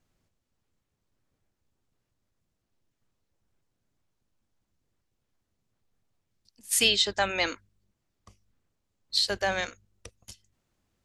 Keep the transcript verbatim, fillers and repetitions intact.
Sí, yo también. Yo también.